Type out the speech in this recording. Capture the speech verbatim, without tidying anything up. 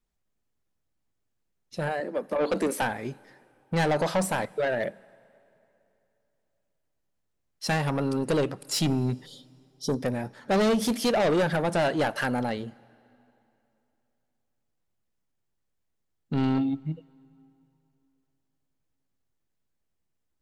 ใช่แบบเราเป็นคนตื่นสายงานเราก็เข้าสายด้วยแหละใช่ครับมันก็เลยแบบชินชินไปแล้วแล้วนี้คิดคิดออกหรือยังครับว่าจะอยากทานอะไรอืม